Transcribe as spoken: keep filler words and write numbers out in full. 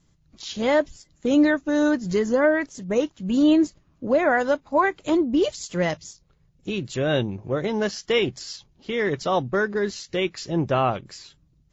Chips, finger foods, desserts, baked beans. Where are the pork and beef strips? Yi-Jun, we're in the States. Here it's all burgers, steaks, and dogs.